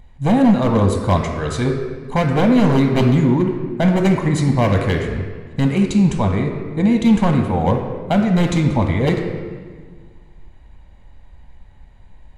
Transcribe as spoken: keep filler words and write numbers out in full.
Then arose a controversy, quadrennially renewed and with increasing provocation, in eighteen twenty, in eighteen twenty-four, and in eighteen twenty-eight,